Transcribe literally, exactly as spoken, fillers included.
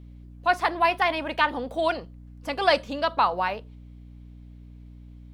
เพราะฉันไว้ใจในบริการของคุณฉันก็เลยทิ้งกระเป๋าไว้